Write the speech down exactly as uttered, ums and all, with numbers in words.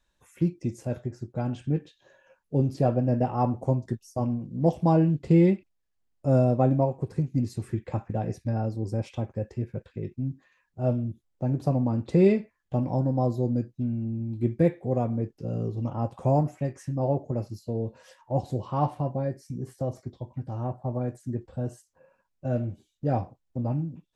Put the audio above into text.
fliegt die Zeit, kriegst du gar nicht mit. Und ja, wenn dann der Abend kommt, gibt es dann nochmal einen Tee, äh, weil in Marokko trinken die nicht so viel Kaffee, da ist mehr so sehr stark der Tee vertreten. Ähm, dann gibt es dann nochmal einen Tee, dann auch nochmal so mit einem Gebäck oder mit äh, so einer Art Cornflakes in Marokko. Das ist so, auch so Haferweizen ist das, getrockneter Haferweizen gepresst. Ähm, ja, und dann